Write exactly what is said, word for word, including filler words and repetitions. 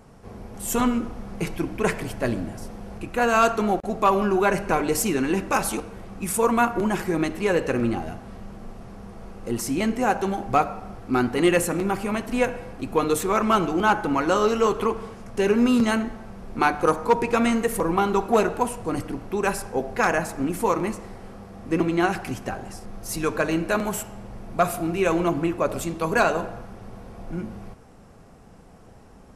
Son estructuras cristalinas, que cada átomo ocupa un lugar establecido en el espacio y forma una geometría determinada. El siguiente átomo va a mantener esa misma geometría y cuando se va armando un átomo al lado del otro, terminan macroscópicamente formando cuerpos con estructuras o caras uniformes denominadas cristales. Si lo calentamos va a fundir a unos mil cuatrocientos grados.